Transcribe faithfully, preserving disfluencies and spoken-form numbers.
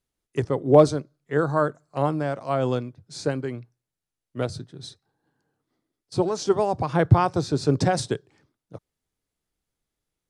if it wasn't Earhart on that island sending messages. So let's develop a hypothesis and test it.